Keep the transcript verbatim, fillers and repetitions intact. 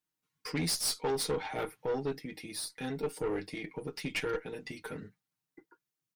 Priests also have all the duties and authority of a teacher and a deacon.